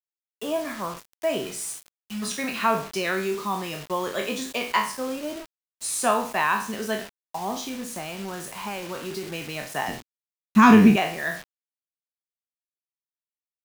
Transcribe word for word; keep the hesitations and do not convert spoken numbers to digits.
in her face. He was screaming, how dare you call me a bully? Like, it just, it escalated so fast. And it was like, all she was saying was, hey, what you did made me upset. How did we get here?